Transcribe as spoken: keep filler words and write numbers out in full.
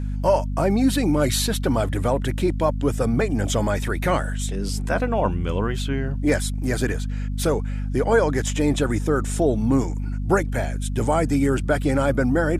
Oh, I'm using my system I've developed to keep up with the maintenance on my three cars. Is that an armillary, sir? Yes, yes it is. So, the oil gets changed every third full moon. Brake pads divide the years Becky and I have been married